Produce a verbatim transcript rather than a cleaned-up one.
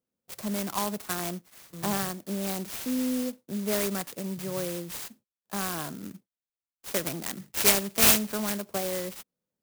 come in all the time, mm-hmm. um, and he very much enjoys um, serving them. She has a thing for one of the players,